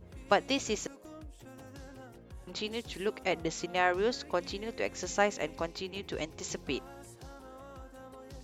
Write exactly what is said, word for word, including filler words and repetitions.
But this is continue to look at the scenarios, continue to exercise, and continue to anticipate.